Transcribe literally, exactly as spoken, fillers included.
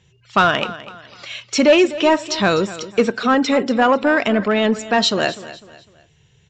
Fine. Today's guest host is a content developer and a brand specialist.